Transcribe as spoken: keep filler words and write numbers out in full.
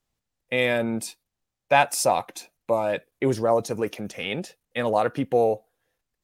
And that sucked, but it was relatively contained. And a lot of people